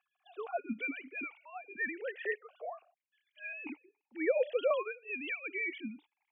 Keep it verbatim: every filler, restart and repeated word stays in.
so hasn't been identified in any way, shape, or form. And we also know that in the allegations,